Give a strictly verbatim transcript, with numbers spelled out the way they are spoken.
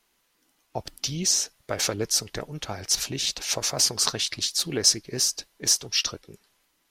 Ob dies bei Verletzung der Unterhaltspflicht verfassungsrechtlich zulässig ist, ist umstritten.